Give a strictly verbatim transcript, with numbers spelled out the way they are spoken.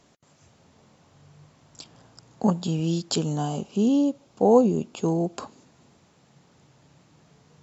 удивительная ви по ютюб